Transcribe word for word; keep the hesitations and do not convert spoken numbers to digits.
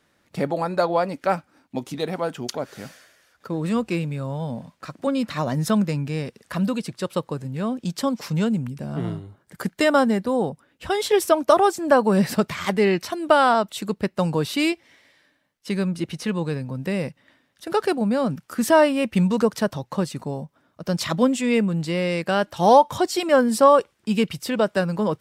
개봉한다고 하니까 뭐 기대를 해봐도 좋을 것 같아요. 그 오징어 게임이요. 각본이 다 완성된 게 감독이 직접 썼거든요. 이천구 년입니다. 음. 그때만 해도 현실성 떨어진다고 해서 다들 찬밥 취급했던 것이 지금 이제 빛을 보게 된 건데 생각해보면 그 사이에 빈부격차 더 커지고 어떤 자본주의의 문제가 더 커지면서 이게 빛을 봤다는 건